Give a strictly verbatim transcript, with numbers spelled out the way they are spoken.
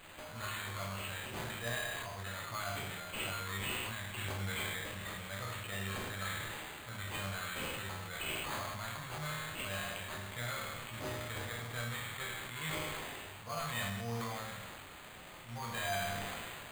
nagyon izgalmas helyzet, de ahogyan a kajászolásnál is olyan kézműveseket működnek, akik egyébként a tradicionális kézműves szakmáknak, saját kezükkel, kézműveseket természeket is, valamilyen módon modern